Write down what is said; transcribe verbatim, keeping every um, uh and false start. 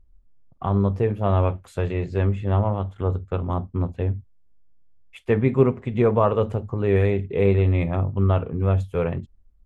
Anlatayım sana bak, kısaca izlemişsin ama hatırladıklarımı anlatayım. İşte bir grup gidiyor, barda takılıyor, e- eğleniyor. Bunlar üniversite öğrencisi.